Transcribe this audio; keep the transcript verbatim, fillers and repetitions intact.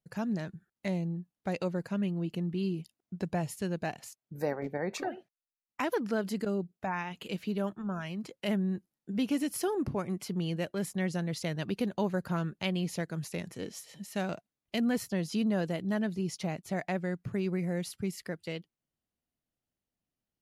overcome them. And by overcoming, we can be the best of the best. Very, very true. I would love to go back, if you don't mind, and because it's so important to me that listeners understand that we can overcome any circumstances. So, and listeners, you know that none of these chats are ever pre-rehearsed, pre-scripted.